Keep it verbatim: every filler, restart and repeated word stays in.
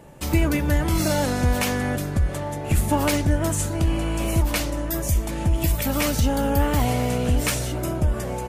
We remember you falling asleep, you close your eyes.